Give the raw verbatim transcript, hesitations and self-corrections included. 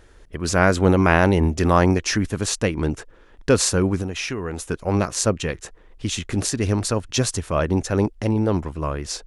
It was as when a man, in denying the truth of a statement, does so with an assurance that on that subject he should consider himself justified in telling any number of lies.